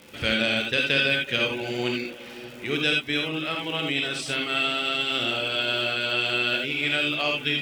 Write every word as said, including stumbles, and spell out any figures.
فلا تتذكرون يدبر الأمر من السماء إلى الأرض